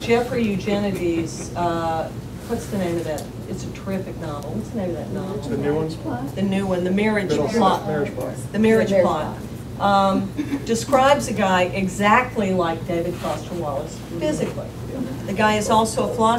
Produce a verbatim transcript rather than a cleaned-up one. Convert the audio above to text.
Jeffrey Eugenides uh, what's the name of that? It's a terrific novel. What's the name of that novel? The new one? The new one, The Marriage Middle Plot. Marriage Plot. The Marriage, the marriage Plot. plot. Um, describes a guy exactly like David Foster Wallace physically. The guy is also a philosopher.